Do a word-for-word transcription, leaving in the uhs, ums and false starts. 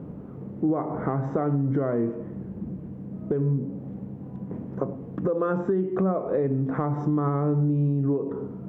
Wak Hassan Drive. The, the Temasek Club and Tasmania Road.